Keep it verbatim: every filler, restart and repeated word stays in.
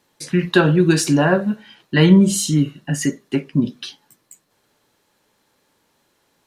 Un sculpteur yougoslave l'a initié à cette technique.